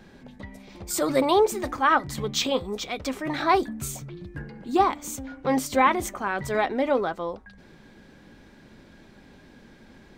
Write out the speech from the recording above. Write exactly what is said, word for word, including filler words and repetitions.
So the names of the clouds would change at different heights. Yes, when stratus clouds are at middle level,